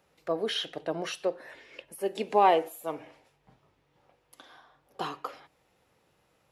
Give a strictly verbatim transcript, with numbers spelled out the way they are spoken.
повыше, потому что загибается. Так.